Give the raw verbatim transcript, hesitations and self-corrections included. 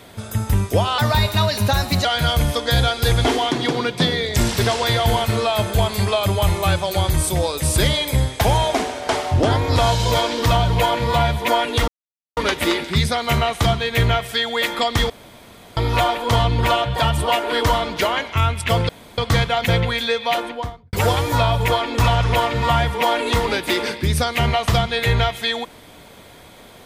Well, right now it's time to join hands together and live in one unity. Because when you're one love, one blood, one life, and one soul. Sing, home. One love, one blood, one life, one unity. Peace and understanding in a free we community. One love, one blood, that's what we want. Join hands, come together, make we live as one. One love, one blood, one life, one unity. Peace and understanding in a free we